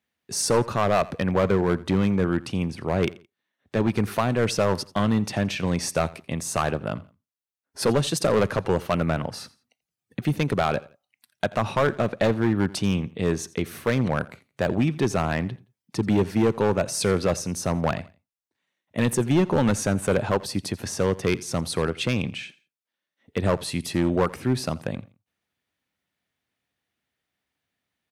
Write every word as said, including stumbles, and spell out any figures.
so caught up in whether we're doing the routines right that we can find ourselves unintentionally stuck inside of them. So let's just start with a couple of fundamentals. If you think about it, at the heart of every routine is a framework that we've designed to be a vehicle that serves us in some way. And it's a vehicle in the sense that it helps you to facilitate some sort of change. It helps you to work through something.